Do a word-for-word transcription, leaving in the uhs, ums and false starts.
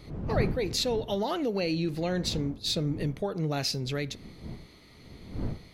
All right, great. So along the way, you've learned some some important lessons, right?